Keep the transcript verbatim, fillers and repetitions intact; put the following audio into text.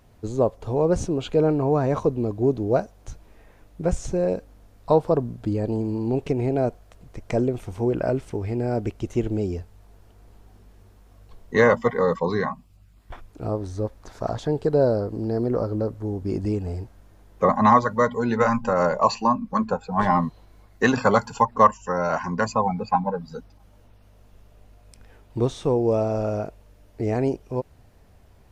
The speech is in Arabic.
بالظبط. هو بس المشكلة ان هو هياخد مجهود ووقت، بس اوفر ب- يعني ممكن هنا تتكلم في فوق الألف، وهنا بالكتير مية. يا فرق فظيع. اه بالظبط، فعشان كده بنعمله اغلبه بايدينا يعني. طب انا عاوزك بقى تقول لي بقى، انت اصلا وانت في ثانويه عامه ايه اللي خلاك تفكر في هندسه وهندسه عمارة بالذات؟ بص هو يعني